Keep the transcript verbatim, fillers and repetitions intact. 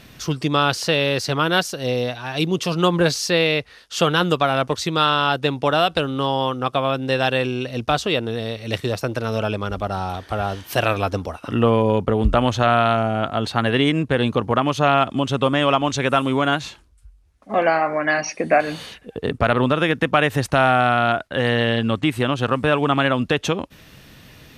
Las últimas eh, semanas eh, hay muchos nombres eh, sonando para la próxima temporada, pero no, no acaban de dar el, el paso y han eh, elegido a esta entrenadora alemana para, para cerrar la temporada. Lo preguntamos a, al Sanedrín, pero incorporamos a Montse Tomé. Hola Montse, ¿qué tal? Muy buenas. Hola, buenas, ¿qué tal? Eh, para preguntarte qué te parece esta eh, noticia, ¿no? Se rompe de alguna manera un techo